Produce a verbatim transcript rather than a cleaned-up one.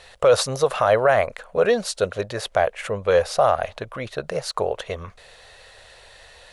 Persons of high rank were instantly dispatched from Versailles to greet and escort him.